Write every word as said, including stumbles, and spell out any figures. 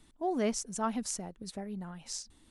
All this, as I have said, was very nice.